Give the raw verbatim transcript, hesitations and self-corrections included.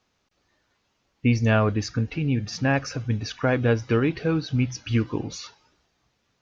These now discontinued snacks have been described as Doritos meets Bugles.